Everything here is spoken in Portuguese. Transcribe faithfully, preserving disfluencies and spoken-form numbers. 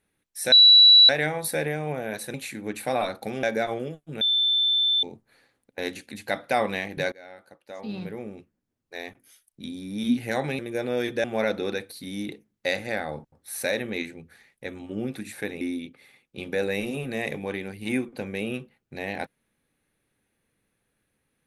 Sério, sério, é, excelente. Vou te falar, como D H um, né, é de, de capital, né? D H capital Sim. número um, né? E realmente, se não me engano, a ideia do morador daqui é real. Sério mesmo. É muito diferente. E em Belém, né? Eu morei no Rio também, né?